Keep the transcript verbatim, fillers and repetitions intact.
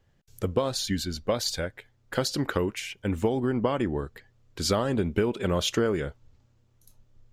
The bus uses Bustech, custom coach and Volgren bodywork, designed and built in Australia.